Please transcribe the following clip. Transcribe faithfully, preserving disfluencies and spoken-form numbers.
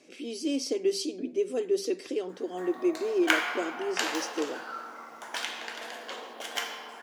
Puis celle-ci lui dévoile le secret entourant le bébé et la couardise de Stella.